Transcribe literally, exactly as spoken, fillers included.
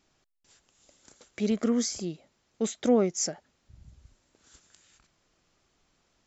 перегрузи устроиться